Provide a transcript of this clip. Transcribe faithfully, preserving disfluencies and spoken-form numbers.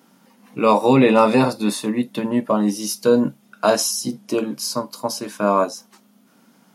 Leur rôle est l'inverse de celui tenu par les histones acétyltransférases.